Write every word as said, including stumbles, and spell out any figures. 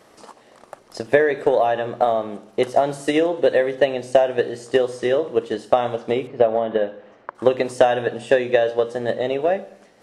It's a very cool item. Um, it's unsealed, but everything inside of it is still sealed, which is fine with me because I wanted to look inside of it and show you guys what's in it anyway.